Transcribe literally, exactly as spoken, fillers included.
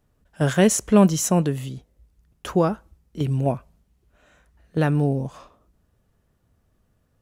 resplendissant de vie, toi et moi. L'amour.